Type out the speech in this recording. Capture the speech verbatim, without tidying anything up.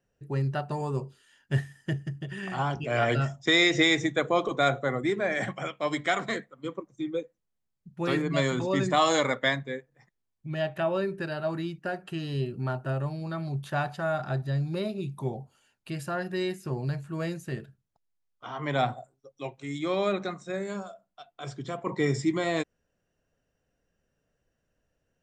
cuenta todo. Ah, Y caray. trata, Sí, sí, sí te puedo contar, pero dime para, para ubicarme también porque sí me estoy pues de me medio acabo de, despistado de repente. me acabo de enterar ahorita que mataron una muchacha allá en México. ¿Qué sabes de eso? Una influencer. Ah, mira, lo que yo alcancé a, a escuchar porque sí me